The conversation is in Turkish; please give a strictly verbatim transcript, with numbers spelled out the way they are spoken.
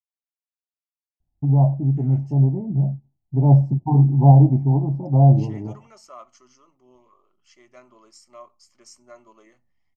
Bu vakti bitirmesiyle değil de biraz sporvari bir şey olursa daha iyi Şey olur. durumu nasıl abi çocuğun bu şeyden dolayı sınav stresinden dolayı